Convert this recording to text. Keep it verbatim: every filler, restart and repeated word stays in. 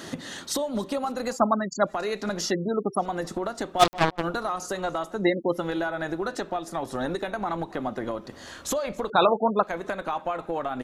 So ముఖ్యమంత్రికి సంబంధించిన పర్యటనకు షెడ్యూల్కు సంబంధించి కూడా చెప్పాల్సిన అవసరం ఉంటే రహస్యంగా దాస్తే దేనికోసం వెళ్ళారనేది కూడా చెప్పాల్సిన అవసరం, ఎందుకంటే మన ముఖ్యమంత్రి కాబట్టి. సో ఇప్పుడు కల్వకుంట్ల కవితను కాపాడుకోవడానికి